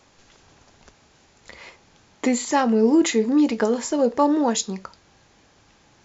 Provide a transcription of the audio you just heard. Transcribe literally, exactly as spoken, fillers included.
ты самый лучший в мире голосовой помощник